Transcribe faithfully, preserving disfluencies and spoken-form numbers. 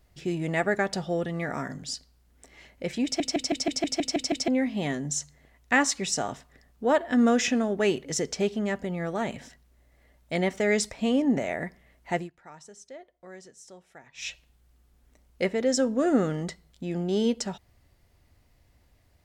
who you never got to hold in your arms. If you take, take, take, take, take, take, take, take in your hands, ask yourself, what emotional weight is it taking up in your life? And if there is pain there, have you processed it or is it still fresh? If it is a wound, you need to